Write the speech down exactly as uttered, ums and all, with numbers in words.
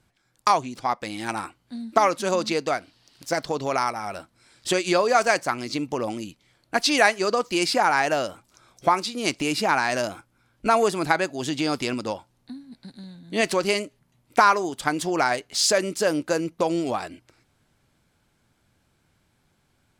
奥喜拖病啊啦，到了最后阶段再拖拖拉拉了，所以油要再涨已经不容易。那既然油都跌下来了，黄金也跌下来了，那为什么台北股市今天又跌那么多？嗯嗯嗯，因为昨天大陆传出来深圳跟东莞